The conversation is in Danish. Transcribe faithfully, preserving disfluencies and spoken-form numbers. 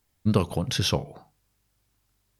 mindre grund til sorg.